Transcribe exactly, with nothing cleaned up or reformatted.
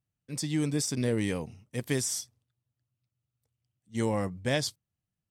into you in this scenario. If it's your best